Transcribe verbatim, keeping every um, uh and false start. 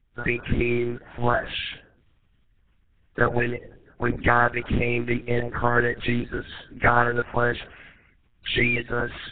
became flesh. That when when God became the incarnate Jesus, God in the flesh, Jesus